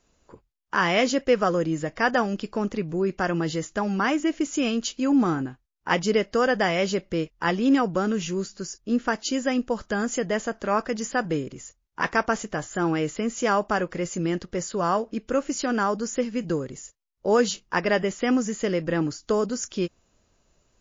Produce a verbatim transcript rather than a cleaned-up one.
A E G P valoriza cada um que contribui para uma gestão mais eficiente e humana. A diretora da E G P, Aline Albano Justus, enfatiza a importância dessa troca de saberes. A capacitação é essencial para o crescimento pessoal e profissional dos servidores. Hoje, agradecemos e celebramos todos que